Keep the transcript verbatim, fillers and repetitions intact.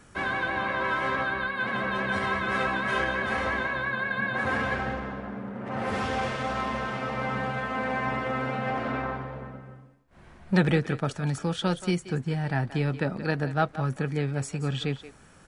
Dobro jutro, poštovani slušalci, studija Radio Beograda dva, pozdravljaju vas Igor Živ.